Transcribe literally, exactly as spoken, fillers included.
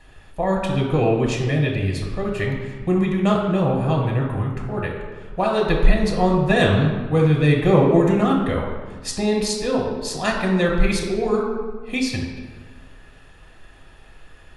Far to the goal which humanity is approaching when we do not know how men are going toward it, while it depends on them whether they go or do not go, stand still, slacken their pace, or hasten it.